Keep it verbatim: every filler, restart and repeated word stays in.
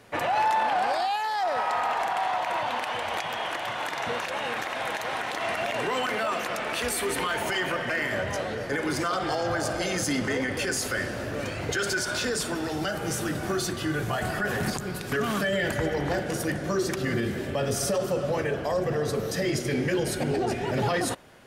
Growing up, Kiss was my favorite band, and it was not always easy being a Kiss fan. Just as Kiss were relentlessly persecuted by critics, their fans were relentlessly persecuted by the self-appointed arbiters of taste in middle schools and high schools.